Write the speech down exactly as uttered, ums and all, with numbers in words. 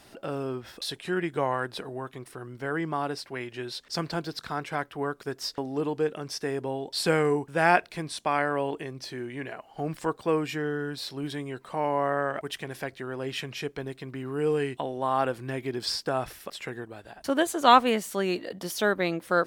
of security guards are working for very modest wages. Sometimes it's contract work that's a little bit unstable. So that can spiral into, you know, home foreclosures, losing your car, which can affect your relationship, and it can be really a lot of negative stuff that's triggered by that. So this is obviously disturbing for,